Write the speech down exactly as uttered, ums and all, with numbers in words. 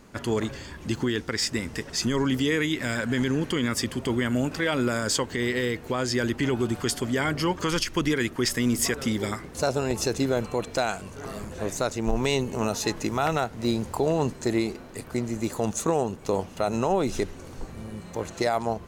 di cui è il presidente. Signor Olivieri, eh, benvenuto innanzitutto qui a Montreal, so che è quasi all'epilogo di questo viaggio. Cosa ci può dire di questa iniziativa? È stata un'iniziativa importante, sono stati momenti, una settimana di incontri e quindi di confronto fra noi che portiamo